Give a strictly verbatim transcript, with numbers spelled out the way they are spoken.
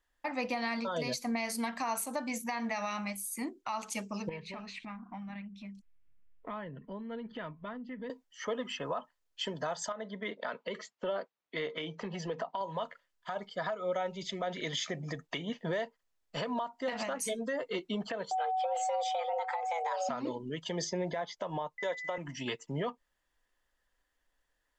Ve genellikle Aynen. işte mezuna kalsa da bizden devam etsin. Altyapılı Hı bir hı. çalışma onlarınki. Aynen. Onlarınki yani bence ve şöyle bir şey var. Şimdi dershane gibi yani ekstra e, eğitim hizmeti almak her her öğrenci için bence erişilebilir değil ve hem maddi açıdan Evet. hem de e, imkan açısından. Kimisinin şehrinde kaliteli Hı dershane hı. olmuyor. Kimisinin gerçekten maddi açıdan gücü yetmiyor.